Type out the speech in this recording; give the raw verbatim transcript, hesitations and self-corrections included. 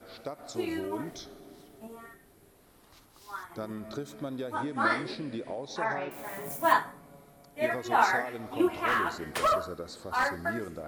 Stadt so wohnt, dann trifft man ja hier Menschen, die außerhalb ihrer sozialen Kontrolle sind. Das ist ja das Faszinierende